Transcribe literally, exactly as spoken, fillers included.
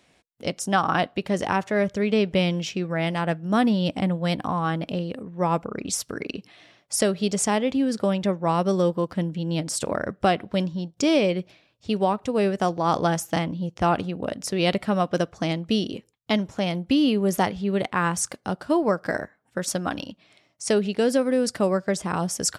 it's not, because after a three-day binge, he ran out of money and went on a robbery spree. So he decided he was going to rob a local convenience store, but when he did, he walked away with a lot less than he thought he would. So he had to come up with a plan B. And plan B was that he would ask a coworker for some money. So he goes over to his coworker's house. This